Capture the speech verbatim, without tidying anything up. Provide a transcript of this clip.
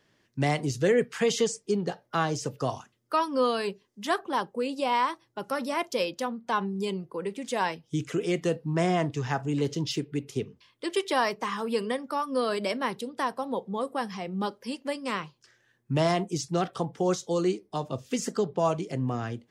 Man is very precious in the eyes of God. Con người rất là quý giá và có giá trị trong tầm nhìn của Đức Chúa Trời. He created man to have relationship with him. Đức Chúa Trời tạo dựng nên con người để mà chúng ta có một mối quan hệ mật thiết với Ngài. Man is not composed only of a physical body and mind,